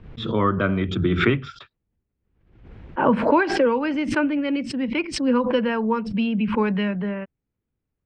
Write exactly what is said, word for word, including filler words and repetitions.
or that need to be fixed? Of course, there always is something that needs to be fixed. We hope that there won't be before the, the